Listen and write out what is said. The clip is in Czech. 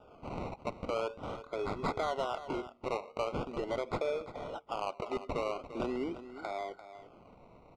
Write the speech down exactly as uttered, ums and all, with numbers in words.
Zůstává i pro snídě moravce a pohyb není